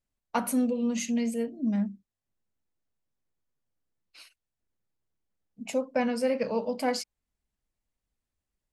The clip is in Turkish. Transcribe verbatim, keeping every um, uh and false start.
Atın Bulunuşu'nu izledin mi? Çok ben özellikle o, o tarz